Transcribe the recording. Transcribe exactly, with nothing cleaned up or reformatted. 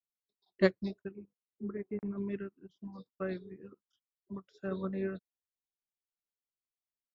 Technically, breaking a mirror is not five years, but seven years.